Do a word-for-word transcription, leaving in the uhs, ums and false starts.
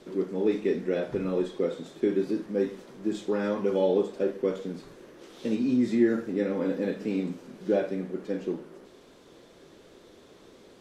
With Malik getting drafted and all these questions too, does it make this round of all those type questions any easier, you know, in, in a team drafting a potential